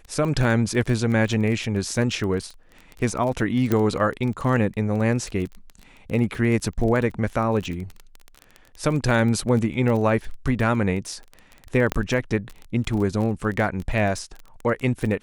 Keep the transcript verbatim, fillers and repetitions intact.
Sometimes, if his imagination is sensuous, his alter egos are incarnate in the landscape, and he creates a poetic mythology. Sometimes, when the inner life predominates, they are projected into his own forgotten past or infinite